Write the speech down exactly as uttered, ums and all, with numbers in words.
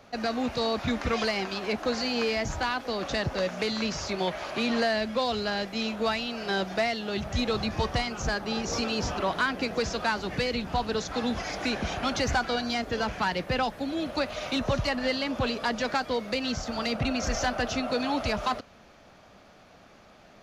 Avrebbe avuto più problemi e così è stato. Certo, è bellissimo il gol di Higuain, bello il tiro di potenza di sinistro, anche in questo caso per il povero Skorupski non c'è stato niente da fare, però comunque il portiere dell'Empoli ha giocato benissimo nei primi sessantacinque minuti, ha fatto